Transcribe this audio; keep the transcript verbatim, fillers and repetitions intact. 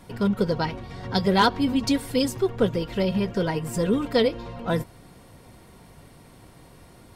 Icon को दबाएं। अगर आप ये वीडियो फेसबुक पर देख रहे हैं तो लाइक जरूर करें और